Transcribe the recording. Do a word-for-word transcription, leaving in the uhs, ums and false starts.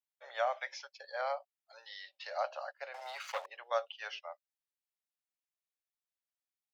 Im Jahr wechselte er an die Theaterakademie von Eduard Kirchner.